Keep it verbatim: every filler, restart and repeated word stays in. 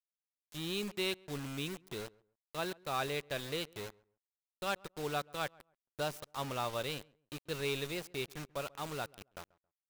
चीन दे कुनमिंग च कल काले टल्ले च घट्ट कोला घट्ट दस हमलावरें इक रेलवे स्टेशन पर हमला कीता।